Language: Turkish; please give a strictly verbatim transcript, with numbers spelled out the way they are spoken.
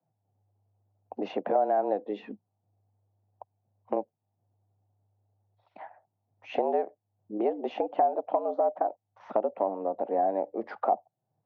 D C P önemli. D C P. Hı. Şimdi bir dişin kendi tonu zaten sarı tonundadır. Yani üç kat.